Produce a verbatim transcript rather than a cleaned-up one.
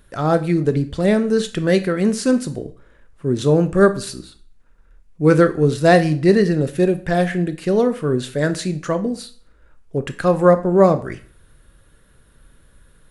argued that he planned this to make her insensible for his own purposes. Whether it was that he did it in a fit of passion to kill her for his fancied troubles, or to cover up a robbery.